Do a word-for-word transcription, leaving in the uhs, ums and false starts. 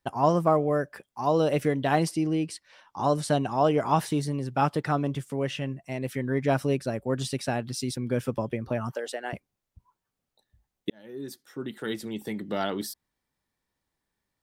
all of our work, all of, if you're in dynasty leagues, all of a sudden, all your offseason is about to come into fruition. And if you're in redraft leagues, like we're just excited to see some good football being played on Thursday night. Yeah, it is pretty crazy when you think about it. We